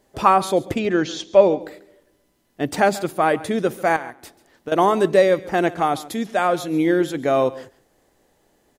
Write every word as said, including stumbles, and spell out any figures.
Apostle Peter spoke and testified to the fact that on the day of Pentecost, two thousand years ago,